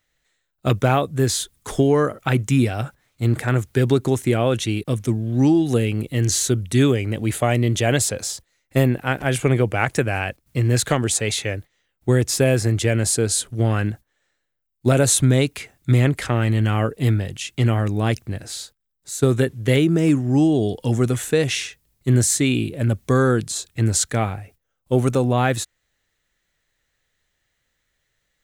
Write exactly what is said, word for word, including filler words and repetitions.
about this core idea in kind of biblical theology of the ruling and subduing that we find in Genesis. And I, I just want to go back to that in this conversation where it says in Genesis one, "Let us make mankind in our image, in our likeness, so that they may rule over the fish in the sea and the birds in the sky, over the livestock."